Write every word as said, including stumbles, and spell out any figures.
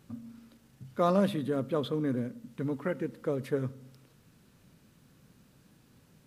ကာလရှည်ကြာပျောက်ဆုံးနေတဲ့ democratic culture